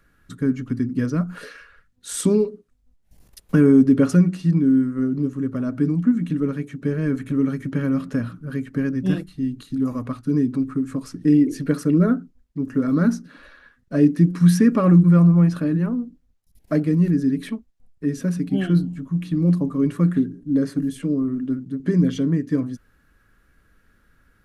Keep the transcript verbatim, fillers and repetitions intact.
tout cas du côté de Gaza, sont euh, des personnes qui ne, ne voulaient pas la paix non plus, vu qu'ils veulent récupérer, vu qu'ils veulent récupérer leurs terres, récupérer des terres Mm. qui, qui leur appartenaient. Donc, euh, force... Et ces personnes-là, donc le Hamas, a été poussé par le gouvernement israélien à gagner les élections. Et ça, c'est quelque chose, Mm. du coup, qui montre encore une fois que la solution euh, de, de paix n'a jamais été envisagée.